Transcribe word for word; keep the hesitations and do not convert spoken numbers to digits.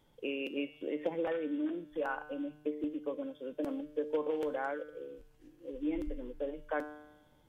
Eh, es, esa es la denuncia en específico que nosotros tenemos que corroborar, eh, bien tenemos que descartar